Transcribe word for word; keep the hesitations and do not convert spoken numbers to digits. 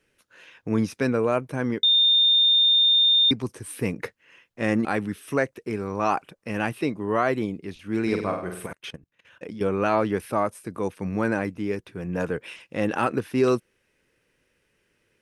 And when you spend a lot of time, you're able to think. And I reflect a lot. And I think writing is really about reflection. You allow your thoughts to go from one idea to another. And out in the field,